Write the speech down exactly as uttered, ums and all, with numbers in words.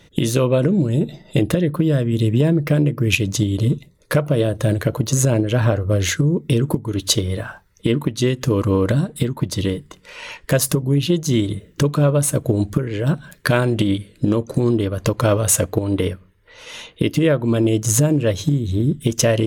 Izooba rimwe entare ku yabiire byami kandi egweshegiire, kapa yatandika kugizaanira aha rubaju erikugurukyera, erikugyetoroora erikugira eti kasita ogweshegiire tokabaasa kumpurira kandi n'okundeeba tokabaasa kundeeba. Eki yaguma neegizaanira haihi ekyari